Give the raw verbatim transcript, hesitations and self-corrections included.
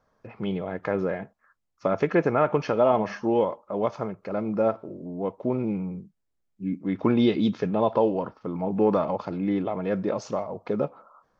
احميني وهكذا يعني. ففكره ان انا اكون شغال على مشروع او افهم الكلام ده واكون ويكون لي ايد في ان انا اطور في الموضوع ده او اخلي العمليات دي اسرع او كده،